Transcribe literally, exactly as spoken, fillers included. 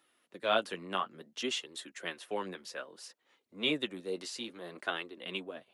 The gods are not magicians who transform themselves. Neither do they deceive mankind in any way.